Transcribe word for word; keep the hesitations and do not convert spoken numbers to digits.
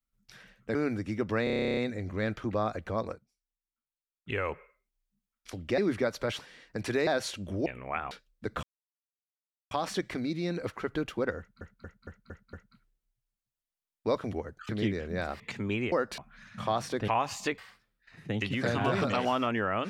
Moon, the Giga Brain, and Grand Poobah at Gauntlet. Yo. Forget we've got special. And today, guest, wow. The caustic comedian of crypto Twitter. Welcome, Gord. Comedian, yeah. Comedian. Gord, caustic. Caustic. Thank Did you, you come up with that one on your own?